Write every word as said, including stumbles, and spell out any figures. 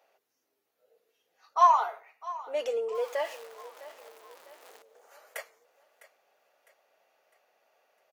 R. Beginning letter.